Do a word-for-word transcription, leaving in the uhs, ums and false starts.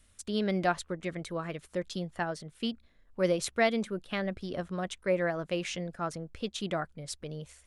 Steam and dust were driven to a height of thirteen thousand feet, where they spread into a canopy of much greater elevation, causing pitchy darkness beneath.